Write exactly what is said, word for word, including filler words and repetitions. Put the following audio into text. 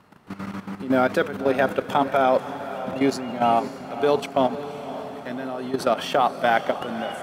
You know, I typically have to pump out using uh, a bilge pump, and then I'll use a shop vac up in the